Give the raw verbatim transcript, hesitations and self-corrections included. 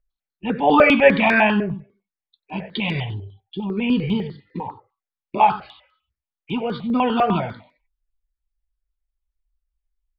The boy began again to read his book, but he was no longer